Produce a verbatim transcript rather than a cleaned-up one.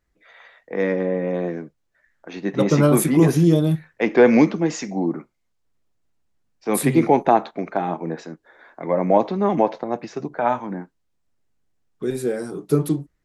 É, a gente tem Dá as pra andar na ciclovias, ciclovia, né? então é muito mais seguro. Você não fica em Sim, contato com o carro, né? Você- Agora a moto não, a moto tá na pista do carro, né? pois é. Tanto